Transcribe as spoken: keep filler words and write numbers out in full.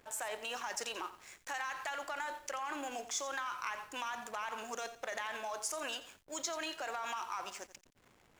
સાહેબની હાજરીમાં થરાદ તાલુકાના ત્રણ મુમુક્ષોના આત્મા દ્વાર મુહૂર્ત પ્રદાન મહોત્સવની ઉજવણી કરવામાં આવી હતી।